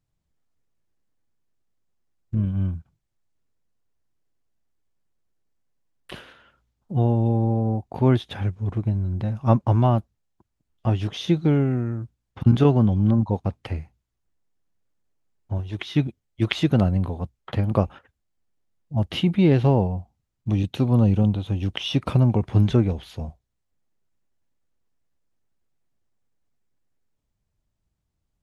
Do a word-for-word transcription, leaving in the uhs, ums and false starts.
음, 음. 어, 그걸 잘 모르겠는데. 아, 아마, 아, 육식을 본 적은 없는 것 같아. 어, 육식, 육식은 아닌 것 같아. 그러니까, 어, 티비에서, 뭐 유튜브나 이런 데서 육식하는 걸 본 적이 없어.